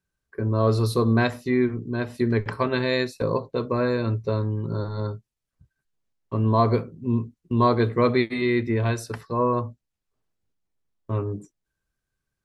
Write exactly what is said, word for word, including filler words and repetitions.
Genau, also so Matthew, Matthew McConaughey ist ja auch dabei und dann äh, und Margot, M- Margot Robbie, die heiße Frau. Und